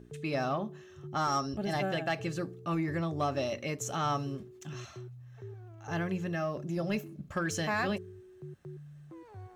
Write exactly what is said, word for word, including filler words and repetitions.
H B O. Um, and I that? feel like that gives her, oh, you're going to love it. It's, um, I don't even know. The only person, really,